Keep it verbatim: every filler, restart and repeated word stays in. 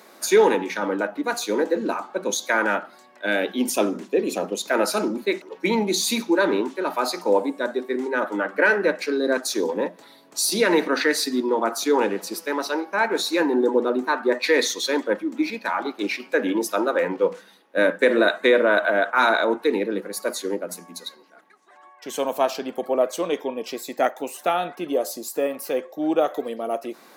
diciamo, e l'attivazione dell'app Toscana eh, in Salute, di Toscana Salute. Quindi sicuramente la fase Covid ha determinato una grande accelerazione sia nei processi di innovazione del sistema sanitario, sia nelle modalità di accesso sempre più digitali che i cittadini stanno avendo eh, per, per eh, a ottenere le prestazioni dal servizio sanitario. Ci sono fasce di popolazione con necessità costanti di assistenza e cura come i malati